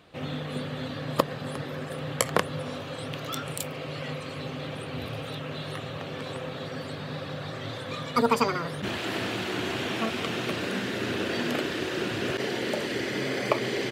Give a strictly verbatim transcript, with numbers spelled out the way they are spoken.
ಅವಕಾಶ ಇಲ್ಲ ನಾವು